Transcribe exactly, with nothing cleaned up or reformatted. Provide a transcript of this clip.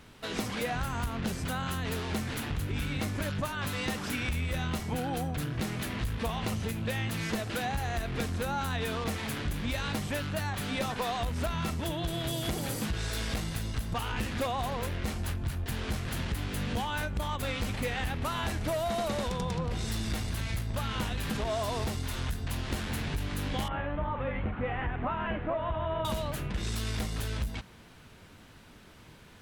Я не знаю, і при пам'яті я був. Кожен день себе питаю, як же так його забув. Пальто, моє новеньке пальто, пальто, моє новеньке пальто.